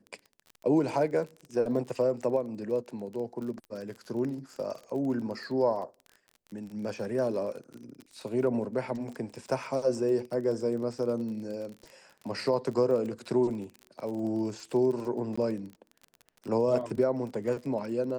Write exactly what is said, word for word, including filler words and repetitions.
اول حاجه زي ما انت فاهم طبعا دلوقتي الموضوع كله بقى الكتروني، فاول مشروع من المشاريع الع- الصغيره مربحه ممكن تفتحها زي حاجه زي مثلا آه، مشروع تجاره الكتروني او ستور اونلاين، اللي هو اه تبيع منتجات معينه